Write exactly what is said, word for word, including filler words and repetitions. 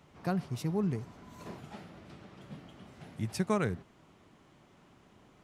কাল হেসে বললে, ইচ্ছে করে